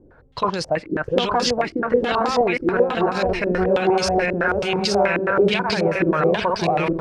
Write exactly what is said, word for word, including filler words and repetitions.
korzystać i na przy okazji właśnie ty nawet nawet listę, listę, jaka jest moja podstawa.